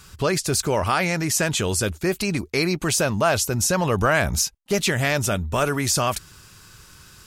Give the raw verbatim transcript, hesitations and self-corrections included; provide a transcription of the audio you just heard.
Place to score high-end essentials at fifty to eighty percent less than similar brands. Get your hands on buttery soft